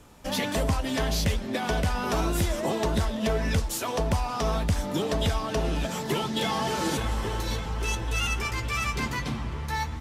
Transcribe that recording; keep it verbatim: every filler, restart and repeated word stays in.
Shake your body and shake that ass. Oh girl, you look so bad. Good girl, good girl.